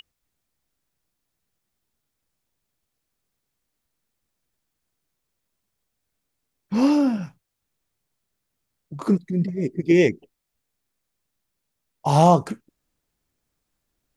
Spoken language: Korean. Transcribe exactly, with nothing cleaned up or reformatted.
근- 근데 그게, 아, 그,